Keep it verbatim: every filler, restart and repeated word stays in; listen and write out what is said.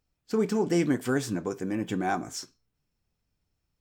So we told Dave McPherson about the miniature mammoths.